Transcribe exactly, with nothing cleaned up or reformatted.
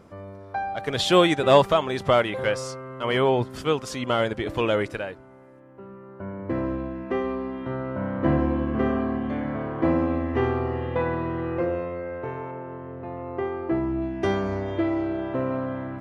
I can assure you that the whole family is proud of you, Chris, and we're all thrilled to see you marrying the beautiful Lily today.